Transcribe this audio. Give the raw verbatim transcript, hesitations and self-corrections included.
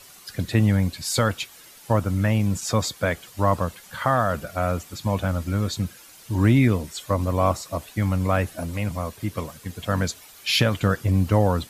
is continuing to search for the main suspect, Robert Card, as the small town of Lewiston reels from the loss of human life. And meanwhile, people, I think the term is, shelter indoors